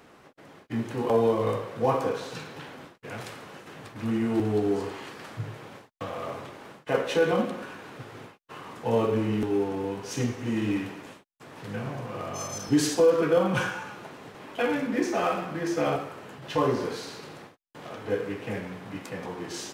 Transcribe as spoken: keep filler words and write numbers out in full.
into our waters? Yeah. Do you uh, capture them, or do you simply, you know, uh, whisper to them? I mean, these are these are choices uh, that we can we can always